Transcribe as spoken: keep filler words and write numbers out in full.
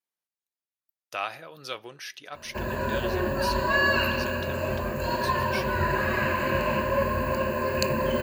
Daher unser Wunsch, die Abstimmung der Resolution auf die Septembertagung zu verschieben.